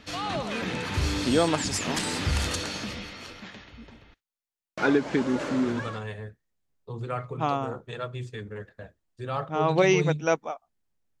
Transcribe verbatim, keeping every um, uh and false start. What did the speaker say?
Ja, mach das auch. alle पेडोफिल बनाए हैं तो विराट कोहली तो मेरा भी फेवरेट है। विराट कोहली वही मतलब